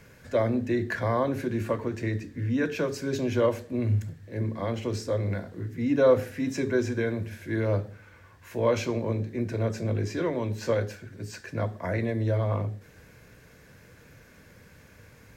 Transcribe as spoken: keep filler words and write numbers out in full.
Dann Dekan für die Fakultät Wirtschaftswissenschaften, im Anschluss dann wieder Vizepräsident für Forschung und Internationalisierung und seit jetzt knapp einem Jahr